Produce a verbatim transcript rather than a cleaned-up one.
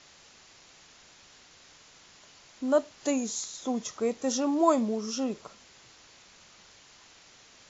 на ты сучка это же мой мужик